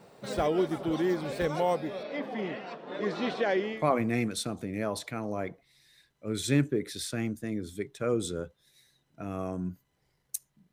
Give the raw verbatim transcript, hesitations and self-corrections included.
Saúde, turismo, CEMOB, enfim, existe aí. Probably name it something else, kind of like Ozempic's the same thing as Victoza. Um,